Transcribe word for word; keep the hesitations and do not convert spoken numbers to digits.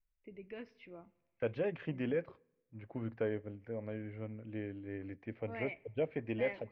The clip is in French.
T'es des gosses, tu vois. T'as déjà écrit des lettres? Du coup, vu que t'avais, on a eu jeune, les, les, les téléphones jeunes, Ouais. t'as déjà fait des lettres à Ben,